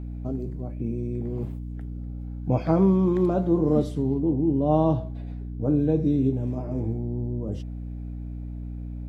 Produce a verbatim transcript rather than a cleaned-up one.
الرحيم محمد رسول الله والذين معه